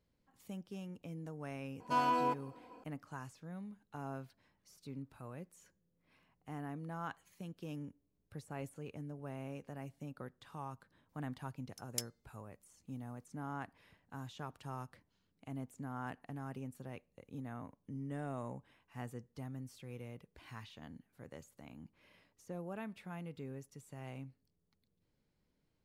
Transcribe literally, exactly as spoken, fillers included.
thinking in the way that I do in a classroom of student poets. And I'm not thinking precisely in the way that I think or talk when I'm talking to other poets. You know, it's not uh, shop talk, and it's not an audience that I, you know, know has a demonstrated passion for this thing. So what I'm trying to do is to say,